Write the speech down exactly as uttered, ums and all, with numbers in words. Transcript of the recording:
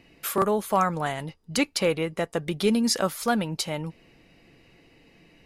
fertile farmland dictated that the beginnings of Flemington